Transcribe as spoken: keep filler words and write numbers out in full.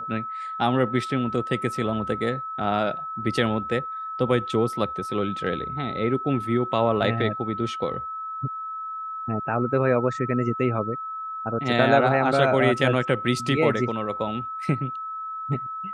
নাই। আমরা বৃষ্টির মতো থেকেছিলাম ওটাকে আহ বিচের মধ্যে, তো ভাই জোস লাগতেছিল লিটারালি। হ্যাঁ, এরকম ভিউ পাওয়া লাইফে হ্যাঁ খুবই দুষ্কর। হ্যাঁ, তাহলে তো ভাই অবশ্যই এখানে যেতেই হবে। আর হচ্ছে হ্যাঁ, তাহলে আর ভাই আমরা আশা করি আহ, যেন একটা বৃষ্টি গিয়ে পড়ে যে কোনো রকম।